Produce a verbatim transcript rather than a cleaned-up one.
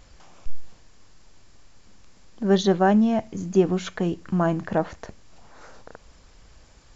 выживание с девушкой майнкрафт